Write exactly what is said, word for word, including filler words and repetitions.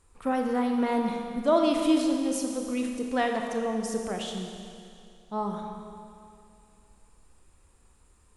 cried the dying man, with all the effusiveness of a grief declared after long suppression. Ah,